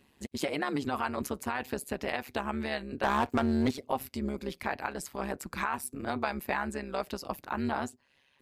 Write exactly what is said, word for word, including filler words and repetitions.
Ich erinnere mich noch an unsere Zeit fürs Z D F, da haben wir, da hat man nicht oft die Möglichkeit, alles vorher zu casten, ne? Beim Fernsehen läuft das oft anders.